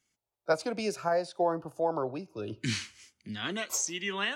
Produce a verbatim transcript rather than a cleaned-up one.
That's going to be his highest scoring performer weekly. No, not CeeDee Lamb.